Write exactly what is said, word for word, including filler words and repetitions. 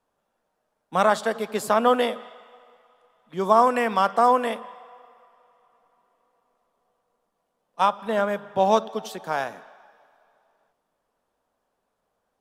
महाराष्ट्र के किसानों ने, युवाओं ने, माताओं ने, आपने हमें बहुत कुछ सिखाया है।